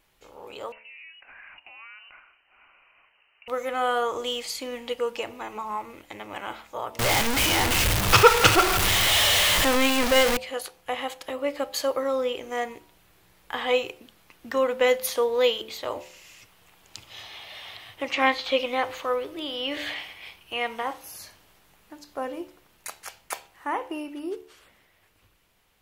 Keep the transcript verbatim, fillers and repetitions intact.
real. We're gonna leave soon to go get my mom, and I'm gonna vlog then. I'm laying in bed because I have to, I wake up so early and then I go to bed so late, so I'm trying to take a nap before we leave, and that's that's Buddy. Hi, baby.